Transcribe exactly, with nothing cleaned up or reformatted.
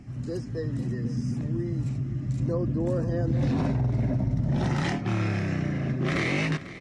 This baby is sweet. No door handle.